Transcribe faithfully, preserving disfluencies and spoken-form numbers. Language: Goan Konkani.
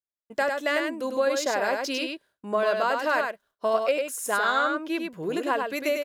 मिनटांतल्यान दुबय शाराची मळबाधार हो एक सामकी भूल घालपी देख